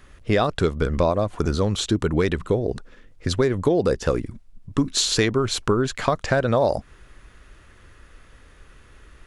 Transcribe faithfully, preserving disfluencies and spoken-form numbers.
He ought to have been bought off with his own stupid weight of gold. His weight of gold, I tell you. Boots, saber, spurs, cocked hat, and all.